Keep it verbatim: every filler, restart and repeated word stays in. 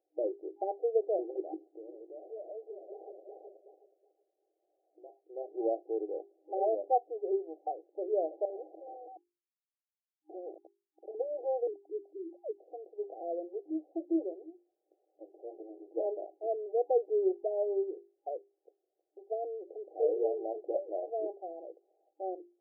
basis. That's who we're talking about. Not the last way to go. Uh, that's his evil face. But yeah, so illegal to come to this island, which is forbidden. And, and what they do is they uh, run completely oh, yeah, like that, no. um,